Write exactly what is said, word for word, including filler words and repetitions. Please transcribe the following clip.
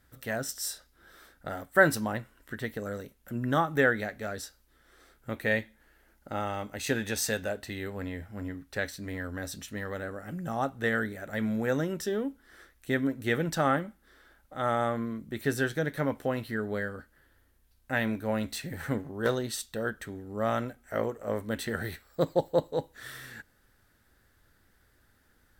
guests, uh, friends of mine particularly. I'm not there yet, guys. Okay. Um, I should have just said that to you when you when you texted me or messaged me or whatever. I'm not there yet. I'm willing to, given given time, um, because there's going to come a point here where I'm going to really start to run out of material.